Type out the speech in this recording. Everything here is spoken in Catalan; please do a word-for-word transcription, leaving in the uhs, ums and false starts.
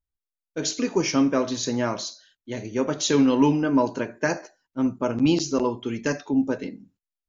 Explico això amb pèls i senyals, ja que jo vaig ser un alumne maltractat amb permís de l'autoritat competent.